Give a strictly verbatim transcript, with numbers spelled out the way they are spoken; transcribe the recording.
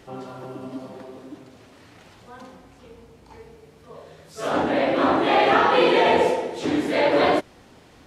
Sunday, Monday, happy days. Tuesday, Wednesday.